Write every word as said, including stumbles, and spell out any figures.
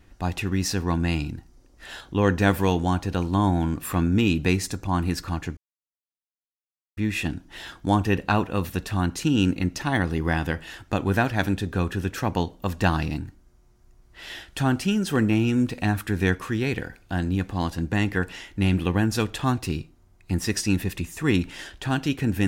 by Teresa Romaine. Lord Deverell wanted a loan from me based upon his contribution. Wanted out of the tontine entirely, rather, but without having to go to the trouble of dying. Tontines were named after their creator, a Neapolitan banker named Lorenzo Tonti. In sixteen fifty-three, Tonti convinced